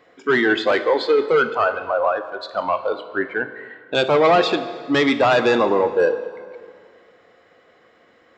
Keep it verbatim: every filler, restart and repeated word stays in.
three-year cycle, so the third time in my life it's come up as a preacher. And I thought, well, I should maybe dive in a little bit.